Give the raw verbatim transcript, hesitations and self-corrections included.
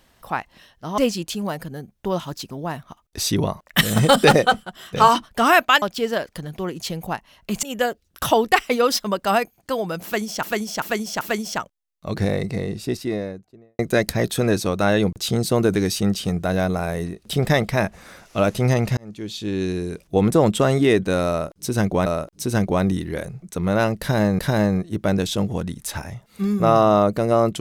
块，然后这一集听完可能多了好几个万哈，希望对对对好，赶快把接着可能多了一千块，哎，你的口袋有什么？赶快跟我们分享分享分享分享。OK OK， 谢谢。今天在开春的时候，大家用轻松的这个心情，大家来听看看，我来听看看，就是我们这种专业的资产管呃资产管理人，怎么样看看一般的生活理财。嗯，那刚刚